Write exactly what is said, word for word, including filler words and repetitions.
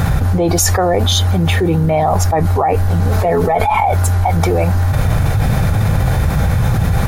They discourage intruding males by brightening their red heads and doing